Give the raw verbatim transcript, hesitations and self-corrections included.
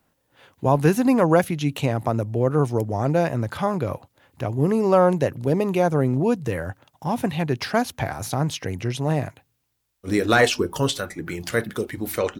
While visiting a refugee camp on the border of Rwanda and the Congo, Dawuni learned that women gathering wood there often had to trespass on strangers' land. Their lives were constantly being threatened because people felt